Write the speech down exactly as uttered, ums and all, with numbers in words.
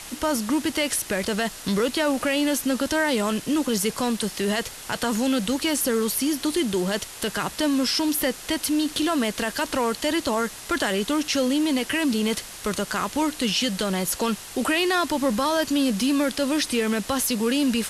Pas grupit e ekspertëve, mbrojtja e Ukrainës në këtë rajon nuk rrezikon të thyhet. Ata vunë në dukje se Rusisë do t'i duhet të kapte më shumë se tetë mijë kilometra katror territor për të arritur qëllimin e Kremlinit për të kapur të gjithë Donetskun. Ukraina po përballet me një dimër të vështirë me pasiguri mbi